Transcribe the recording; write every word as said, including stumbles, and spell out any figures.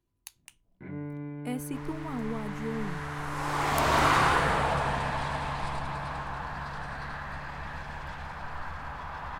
Ẹṣin tó wà níwájú òun.